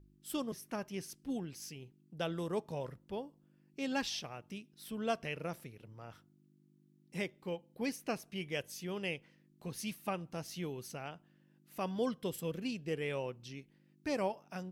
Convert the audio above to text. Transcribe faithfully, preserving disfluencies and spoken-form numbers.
sono stati espulsi dal loro corpo e lasciati sulla terraferma. Ecco, questa spiegazione così fantasiosa fa molto sorridere oggi, però